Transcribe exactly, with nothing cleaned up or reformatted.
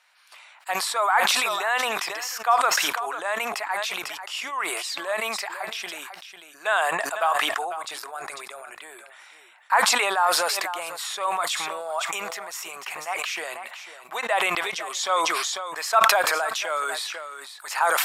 And so actually so learning actually to discover to people, discover learning to actually be curious, learning to actually learn about people, which is the one thing we don't want to do, actually allows us to gain so much more intimacy and connection with that individual. So the subtitle I chose was How to